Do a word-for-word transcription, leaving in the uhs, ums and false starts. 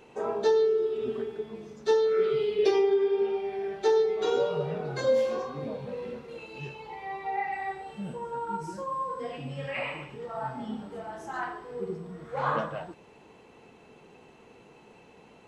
Dari